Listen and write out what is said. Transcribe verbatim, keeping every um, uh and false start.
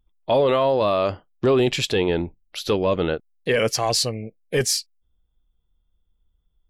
all in all, uh, really interesting and still loving it. Yeah, that's awesome. It's